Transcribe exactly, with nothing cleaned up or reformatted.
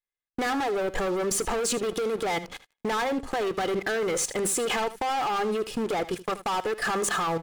Now, my little pilgrim, suppose you begin again, not in play but in earnest, and see how far on you can get before father comes home.